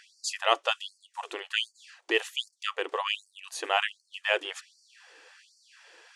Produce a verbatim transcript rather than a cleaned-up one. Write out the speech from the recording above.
Si tratta di un'opportunità perfetta per provare a rivoluzionare l'idea di